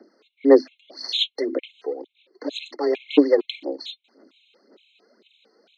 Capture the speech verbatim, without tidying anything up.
Miss Stupid Fool, purchased by a million animals.